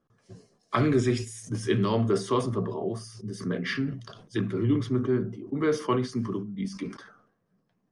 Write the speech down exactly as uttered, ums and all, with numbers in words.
Angesichts des enormen Ressourcenverbrauchs des Menschen sind Verhütungsmittel die umweltfreundlichsten Produkte, die es gibt.